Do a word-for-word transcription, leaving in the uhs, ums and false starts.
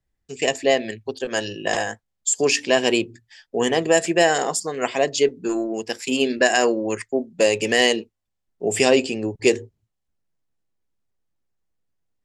في افلام من كتر ما الصخور شكلها غريب. وهناك بقى في بقى اصلا رحلات جيب وتخييم بقى وركوب جمال، وفي هايكنج وكده.